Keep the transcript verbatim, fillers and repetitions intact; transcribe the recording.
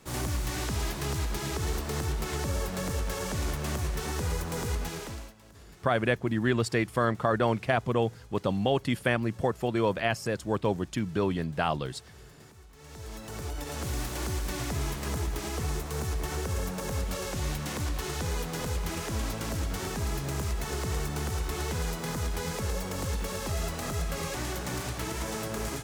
Private equity real estate firm Cardone Capital with a multifamily portfolio of assets worth over two billion dollars.